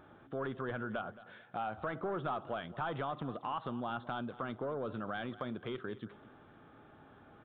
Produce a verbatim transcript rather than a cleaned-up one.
forty-three hundred Ducks. Uh, Frank Gore's not playing. Ty Johnson was awesome last time that Frank Gore wasn't around. He's playing the Patriots, who